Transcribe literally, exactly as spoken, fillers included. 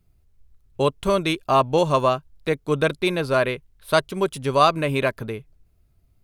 ਉੱਥੋਂ ਦੀ ਆਬੋ-ਹਵਾ ਤੇ ਕੁਦਰਤੀ ਨਜ਼ਾਰੇ ਸੱਚਮੁੱਚ ਜਵਾਬ ਨਹੀਂ ਰੱਖਦੇ.